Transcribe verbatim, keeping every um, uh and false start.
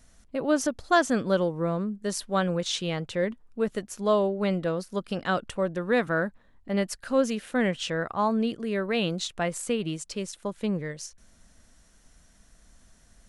It was a pleasant little room, this one which she entered, with its low windows looking out toward the river, and its cozy furniture all neatly arranged by Sadie's tasteful fingers.